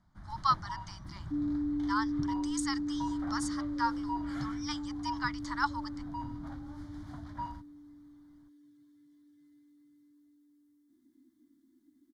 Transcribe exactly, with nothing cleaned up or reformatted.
ಕೋಪ ಬರುತ್ತೆ ಅಂದ್ರೆ ನಾನ್ ಪ್ರತಿ ಸರ್ತಿ ಬಸ್ ಹತ್ತಾಗ್ಲೂ ಇದೊಳ್ಳೆ ಎತ್ತಿನ ಗಾಡಿ ತರ ಹೋಗುತ್ತೆ.